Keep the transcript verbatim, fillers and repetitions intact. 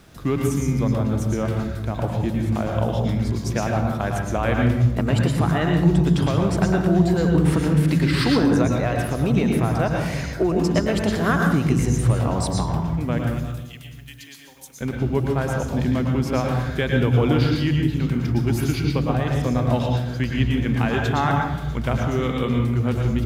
kürzen, sondern dass wir da auf jeden Fall auch im sozialer Kreis bleiben. Er möchte vor allem gute Betreuungsangebote und vernünftige Schulen, sagt er als Familienvater. Und er möchte Radwege sinnvoll ausbauen. Weil der Nepomuk-Kreis auch eine immer größer werdende Rolle spielt, nicht nur im touristischen Bereich, sondern auch für jeden im Alltag. Und dafür ähm, gehört für mich